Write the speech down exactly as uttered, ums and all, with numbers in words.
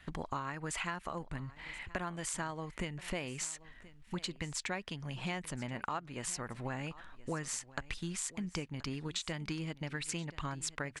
The eye was half open, but on the sallow, thin face, which had been strikingly handsome in an obvious sort of way, was a peace and dignity which Dundee had never seen upon Sprague's